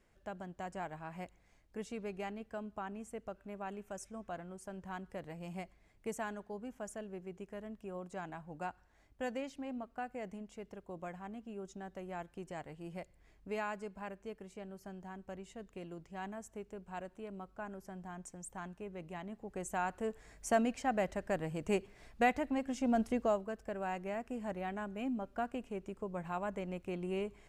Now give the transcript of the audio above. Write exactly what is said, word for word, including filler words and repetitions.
बनता जा रहा है। कृषि वैज्ञानिक कम पानी से पकने वाली फसलों पर अनुसंधान कर रहे हैं। किसानों को भी फसल विविधीकरण की ओर जाना होगा। प्रदेश में मक्का के अधीन क्षेत्र को बढ़ाने की योजना तैयार की जा रही है। वे आज भारतीय कृषि अनुसंधान परिषद के लुधियाना स्थित भारतीय मक्का अनुसंधान संस्थान के वैज्ञानिकों के साथ समीक्षा बैठक कर रहे थे। बैठक में कृषि मंत्री को अवगत करवाया गया कि हरियाणा में मक्का की खेती को बढ़ावा देने के लिए